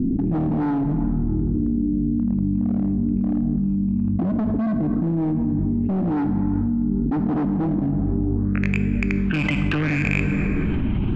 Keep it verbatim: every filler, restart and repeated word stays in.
Protectora.